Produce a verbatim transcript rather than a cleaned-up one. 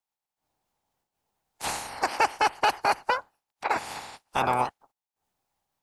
انا